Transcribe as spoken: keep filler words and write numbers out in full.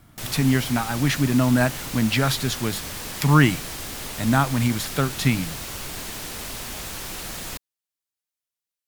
ten years from now, I wish we'd have known that when Justice was three and not when he was thirteen.